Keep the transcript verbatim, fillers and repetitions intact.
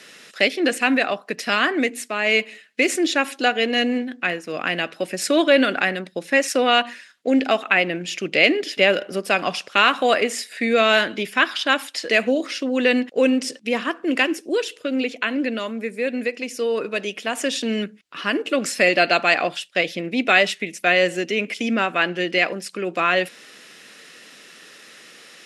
sprechen. Das haben wir auch getan mit zwei Wissenschaftlerinnen, also einer Professorin und einem Professor und auch einem Student, der sozusagen auch Sprachrohr ist für die Fachschaft der Hochschulen. Und wir hatten ganz ursprünglich angenommen, wir würden wirklich so über die klassischen Handlungsfelder dabei auch sprechen, wie beispielsweise den Klimawandel, der uns global